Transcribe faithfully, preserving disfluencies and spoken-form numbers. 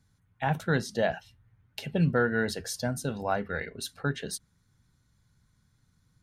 After his death, Kippenberger's extensive library was purchased.